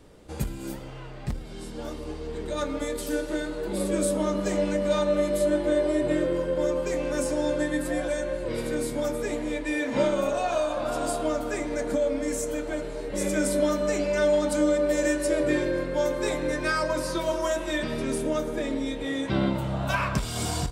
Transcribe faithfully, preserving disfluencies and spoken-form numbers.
Got me tripping, it's just one thing that got me tripping. You did one thing my soul made me feeling. It's just one thing you did, oh, oh. It's just one thing that caught me slipping. It's just one thing I want to admit it to. Did one thing and I was so with it. Just one thing you did.